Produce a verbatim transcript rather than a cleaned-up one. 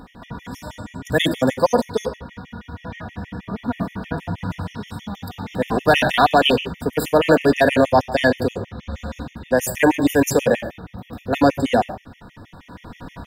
Nel corto recupera Amado, su questo pallone puoi dare nuovo attento da estremo difensore la Mattia